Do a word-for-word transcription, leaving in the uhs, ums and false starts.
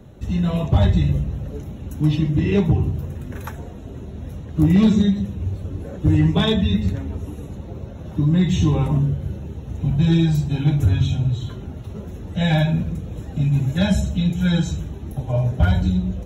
In our party, we should be able to use it, to imbibe it, to make sure today's deliberations and in the best interest of our party